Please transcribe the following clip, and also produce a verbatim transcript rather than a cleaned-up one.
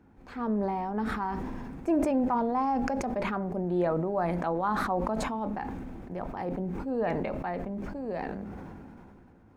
ทำแล้วนะคะจริงๆตอนแรกก็จะไปทำคนเดียวด้วยแต่ว่าเขาก็ชอบแบบเดี๋ยวไปเป็นเพื่อนเดี๋ยวไปเป็นเพื่อน